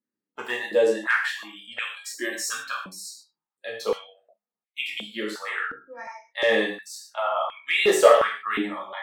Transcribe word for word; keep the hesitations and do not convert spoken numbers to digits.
but then it doesn't actually, you don't experience symptoms until it could be years later. Right. And um, we need to start like bringing on like